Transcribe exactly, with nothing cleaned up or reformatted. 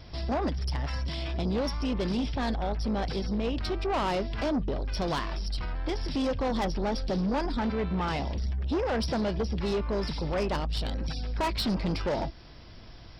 performance test, and you'll see the Nissan Altima is made to drive and built to last. This vehicle has less than one hundred miles. Here are some of this vehicle's great options: traction control,